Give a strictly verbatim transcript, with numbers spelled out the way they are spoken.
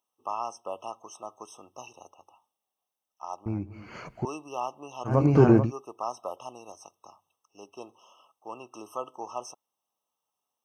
پاس بیٹھا کچھ نہ کچھ سنتا ہی رہتا تھا. آدمی کوئی بھی آدمی ہر وقت ریڈیو کے پاس بیٹھا نہیں رہ سکتا, لیکن کونی کلیفرڈ کو ہر